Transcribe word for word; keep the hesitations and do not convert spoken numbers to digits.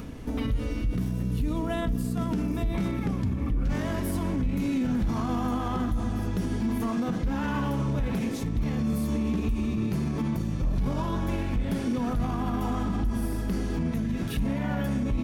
You ransom me, ransom me in heart from the battle waged against me. Hold me in your arms and you carry me.